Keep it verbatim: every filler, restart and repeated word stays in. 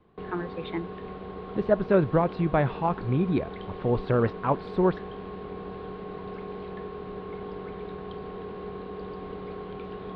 conversation. This episode is brought to you by Hawk Media, a full-service outsourced